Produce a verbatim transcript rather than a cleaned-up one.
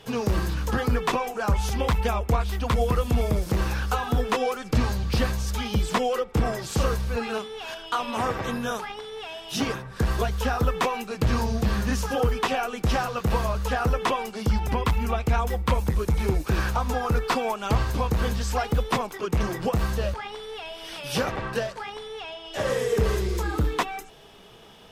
Bring the boat out, smoke out, watch the water move. I'm a water dude, jet skis, water pool, surfing her, I'm hurting her. Yeah, like Calabunga dude. This forty Cali caliber, Calabunga, you bump you like how a bumper do. I'm on the corner, I'm pumping just like a pumper do. What that? Yup, that. Hey.